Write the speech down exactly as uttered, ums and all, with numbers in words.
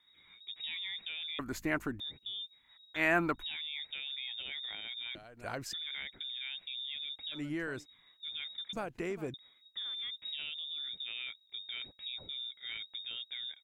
of the Stanford and the I've seen many years about David.